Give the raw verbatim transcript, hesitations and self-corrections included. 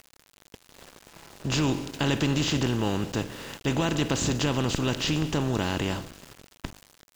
Giù, alle pendici del monte, le guardie passeggiavano sulla cinta muraria.